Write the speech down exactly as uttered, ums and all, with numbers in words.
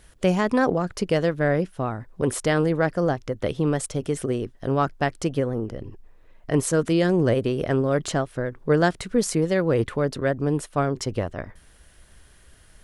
They had not walked together very far when Stanley recollected that he must take his leave and walk back to Gillingden, and so the young lady and Lord Chelford were left to pursue their way towards Redmond's farm together.